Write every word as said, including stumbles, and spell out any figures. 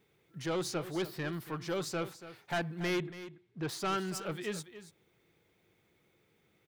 Joseph with him, for Joseph had made the sons of Israel